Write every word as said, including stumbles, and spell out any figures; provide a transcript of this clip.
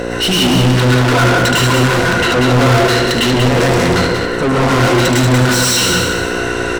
He